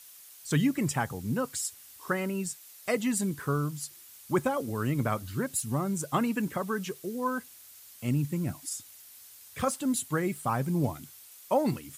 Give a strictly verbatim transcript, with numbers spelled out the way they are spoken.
so you can tackle nooks, crannies, edges, and curves without worrying about drips, runs, uneven coverage, or anything else. Custom Spray five in one, only